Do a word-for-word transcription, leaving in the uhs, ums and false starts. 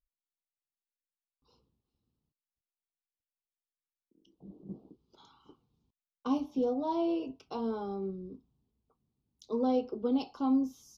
I feel like um like when it comes